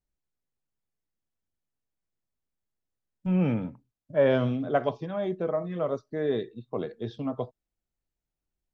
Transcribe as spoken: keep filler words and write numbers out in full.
Mm, em, la cocina mediterránea, la verdad es que, híjole, es una cocina